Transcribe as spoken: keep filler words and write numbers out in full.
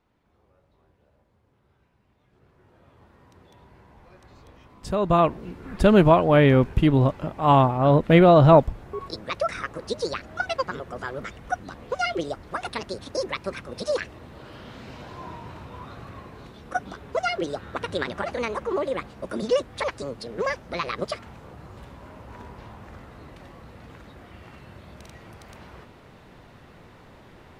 Tell about, tell me about where your people are. I'll, maybe I'll help.